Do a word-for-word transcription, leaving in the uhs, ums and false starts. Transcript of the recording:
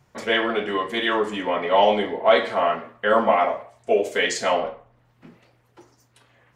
Today we're going to do a video review on the all-new Icon Air Model full face helmet.